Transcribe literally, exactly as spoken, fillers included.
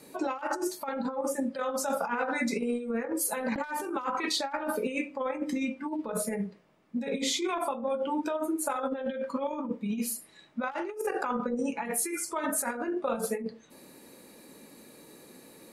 Largest fund house in terms of average A U Ms and has a market share of eight point three two percent. The issue of about two thousand seven hundred crore rupees values the company at six point seven percent